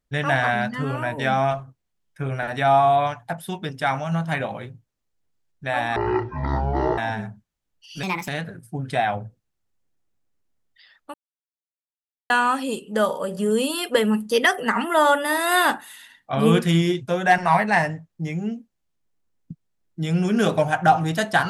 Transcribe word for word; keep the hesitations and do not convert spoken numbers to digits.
Nên Không là cần thường là đâu. do thường là do áp suất bên trong á, nó thay đổi, Không là nên là nó sẽ phun trào. do nhiệt độ ở dưới bề mặt trái đất nóng lên á. Ừ, Nhìn thì tôi đang nói là những những núi lửa còn hoạt động thì chắc chắn